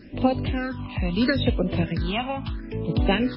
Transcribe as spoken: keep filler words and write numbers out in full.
Podcast für Leadership und Karriere mit Sanft